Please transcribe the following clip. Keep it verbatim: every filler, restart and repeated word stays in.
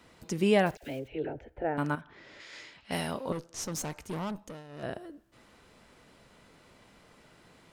motiverat mig till att träna. Och som sagt, jag har inte